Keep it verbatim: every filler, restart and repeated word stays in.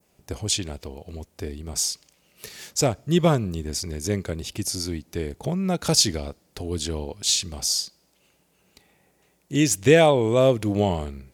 てほしいなと思っています。さあにばんにですね、前回に引き続いてこんな歌詞が登場します。Is there a loved one